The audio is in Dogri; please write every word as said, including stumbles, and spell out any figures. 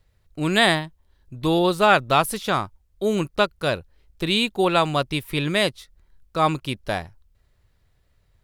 उ'नैं दो ज्हार दस शा हून तक्कर त्रीह् कोला मती फिल्में च कम्म कीता ऐ।